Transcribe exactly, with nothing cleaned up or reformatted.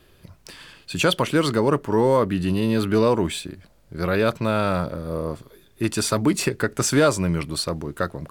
Сейчас пошли разговоры про объединение с Белоруссией. Вероятно, эти события как-то связаны между собой. Как вам